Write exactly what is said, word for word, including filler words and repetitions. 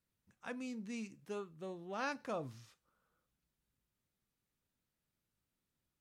I mean, the the the lack of